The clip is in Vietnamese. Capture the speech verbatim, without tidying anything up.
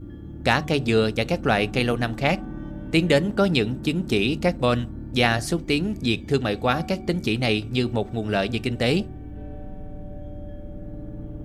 Cả cây dừa và các loại cây lâu năm khác tiến đến có những chứng chỉ carbon và xúc tiến việc thương mại hóa các tín chỉ này như một nguồn lợi về kinh tế.